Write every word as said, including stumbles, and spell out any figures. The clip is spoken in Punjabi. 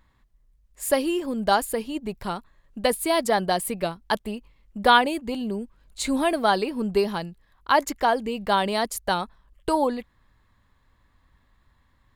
ਸਹੀ ਹੁੰਦਾ ਸਹੀ ਦਿਖਾ ਦੱਸਿਆ ਜਾਂਦਾ ਸੀਗਾ ਅਤੇ ਗਾਣੇ ਦਿਲ ਨੂੰ ਛੂਹਣ ਵਾਲੇ ਹੁੰਦੇ ਹਨ ਅੱਜ ਕੱਲ੍ਹ ਦੇ ਗਾਣਿਆਂ 'ਚ ਤਾਂ ਢੋਲ